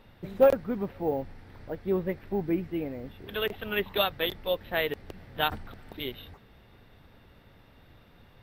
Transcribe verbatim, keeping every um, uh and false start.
It's so good before. Like, he was like full beasting in it and shit. Listen to this guy beatbox hated that fish.